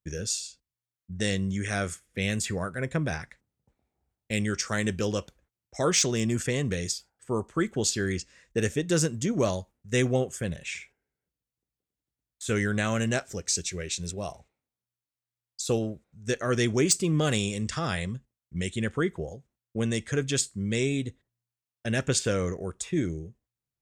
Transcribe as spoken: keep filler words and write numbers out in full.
do this, then you have fans who aren't going to come back, and you're trying to build up partially a new fan base for a prequel series that if it doesn't do well, they won't finish. So you're now in a Netflix situation as well. So th- are they wasting money and time making a prequel when they could have just made an episode or two